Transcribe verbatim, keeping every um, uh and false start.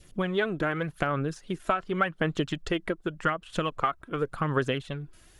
When young Diamond found this, he thought he might venture to take up the dropped shuttlecock of the conversation.